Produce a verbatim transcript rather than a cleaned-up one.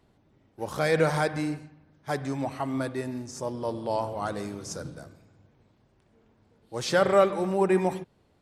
وخير هدي هدي محمد صلى الله عليه وسلم وشر الأمور محدثاتها